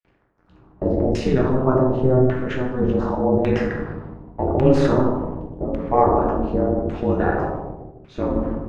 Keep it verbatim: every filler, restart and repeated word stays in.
As you can see, the home button here, for example, is hold it, and also the bar button here, hold that. So